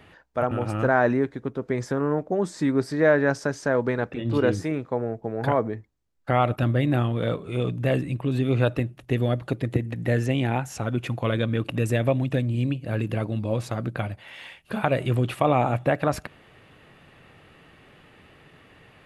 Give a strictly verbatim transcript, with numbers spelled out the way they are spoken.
para Aham, mostrar ali o que que eu tô pensando, eu não consigo. Você já, já sa- saiu bem na pintura entendi. assim, como, como um Ca- hobby? Cara, também não. Eu, eu de- inclusive, eu já tentei, teve uma época que eu tentei de- desenhar, sabe? Eu tinha um colega meu que desenhava muito anime, ali Dragon Ball, sabe, cara? Cara, eu vou te falar, até aquelas